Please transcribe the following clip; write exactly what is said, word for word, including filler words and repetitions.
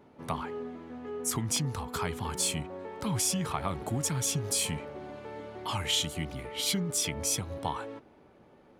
带从青岛开发区到西海岸国家新区，二十余年深情相伴。